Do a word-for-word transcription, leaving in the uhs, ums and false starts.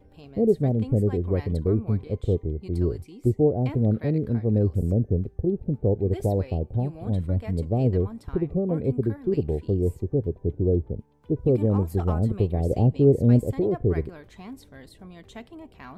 payments for things like rent or mortgage, utilities, Before acting on any information mentioned, please consult with a qualified tax or investment advisor to determine if it is suitable for your specific situation. This program is designed to provide accurate and authoritative. You can also automate your payments by setting up regular transfers from your checking account